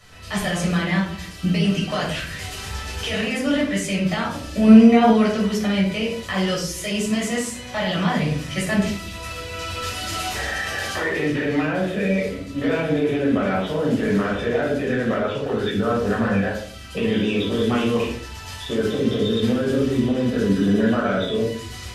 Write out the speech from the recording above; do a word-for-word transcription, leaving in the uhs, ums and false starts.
hasta la semana veinticuatro. ¿Qué riesgo representa un aborto justamente a los seis meses para la madre gestante? Entre más eh, grande es el embarazo, entre más edad tiene el embarazo, por decirlo de alguna manera, el riesgo es mayor, ¿cierto? Entonces no es lo mismo interrumpir un embarazo